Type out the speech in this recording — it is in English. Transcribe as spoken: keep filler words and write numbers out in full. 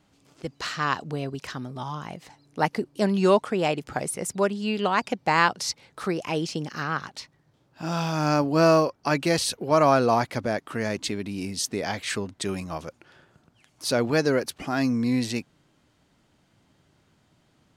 the part where we come alive. Like in your creative process, what do you like about creating art? Uh, well, I guess what I like about creativity is the actual doing of it. So whether it's playing music